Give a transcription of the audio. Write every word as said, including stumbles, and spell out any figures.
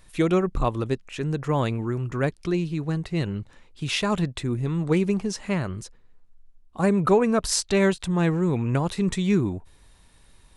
Fyodor Pavlovitch in the drawing-room directly he went in. He shouted to him, waving his hands, "I am going upstairs to my room, not into you."